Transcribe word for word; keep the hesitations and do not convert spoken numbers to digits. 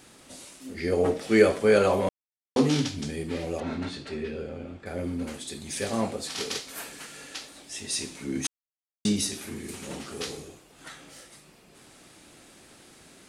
J'ai repris après à l'harmonie, mais bon, l'harmonie c'était euh, quand même c'était différent parce que c'est plus, c'est plus, donc euh,